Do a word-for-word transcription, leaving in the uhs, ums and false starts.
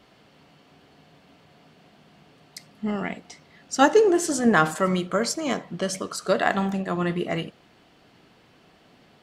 All right. So I think this is enough for me personally. This looks good. I don't think I want to be editing